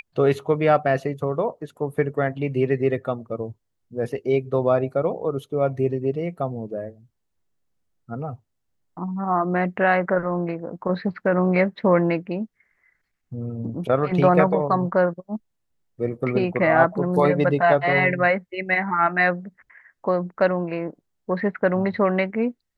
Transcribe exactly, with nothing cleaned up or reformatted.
तो इसको भी आप ऐसे ही छोड़ो, इसको फ्रिक्वेंटली धीरे धीरे कम करो। जैसे एक दो बार ही करो और उसके बाद धीरे धीरे ये कम हो जाएगा, है ना। हाँ, मैं ट्राई करूंगी, कोशिश करूंगी अब छोड़ने की। हम्म चलो इन ठीक है दोनों को तो। कम कर दूं। बिल्कुल ठीक बिल्कुल, है, आपको आपने कोई मुझे भी दिक्कत बताया, हो। एडवाइस दी, मैं हाँ मैं अब को करूंगी, कोशिश करूंगी छोड़ने की।